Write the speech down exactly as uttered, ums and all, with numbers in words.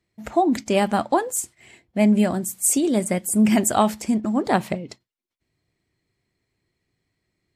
Punkt, der bei uns, wenn wir uns Ziele setzen, ganz oft hinten runterfällt.